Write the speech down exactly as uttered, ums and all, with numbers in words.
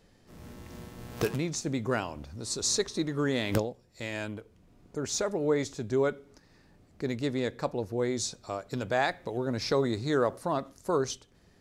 that needs to be ground. This is a sixty degree angle, and there's several ways to do it. I'm going to give you a couple of ways uh, in the back, but we're going to show you here up front. First,